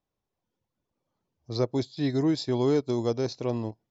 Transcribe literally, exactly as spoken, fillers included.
запусти игру силуэты угадай страну